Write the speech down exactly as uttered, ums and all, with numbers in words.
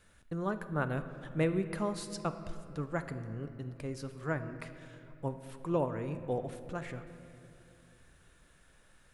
In like manner, may we cast up the reckoning in case of rank, of glory, or of pleasure.